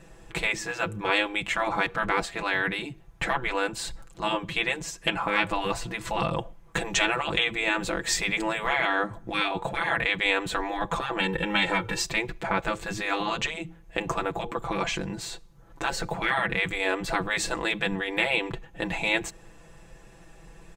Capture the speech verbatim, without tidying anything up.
cases of myometrial hypervascularity, turbulence, low impedance, and high velocity flow. Congenital A V Ms are exceedingly rare, while acquired A V Ms are more common and may have distinct pathophysiology and clinical precautions. Thus, acquired A V Ms have recently been renamed enhanced